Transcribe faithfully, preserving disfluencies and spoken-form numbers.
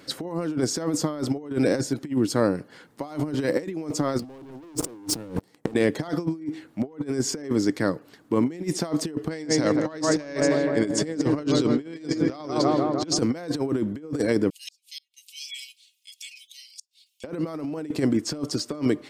It's four hundred seven times more than the S and P return, five hundred eighty-one times more than real estate return, and they're incalculably more than the savings account. But many top-tier paintings have price tags in the tens of hundreds of millions of dollars. Just imagine what a building a diversified portfolio of them would cost. That amount of money can be tough to stomach